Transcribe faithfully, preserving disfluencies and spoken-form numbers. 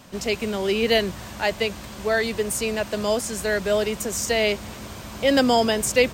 and taking the lead. And I think where you've been seeing that the most is their ability to stay in the moment, stay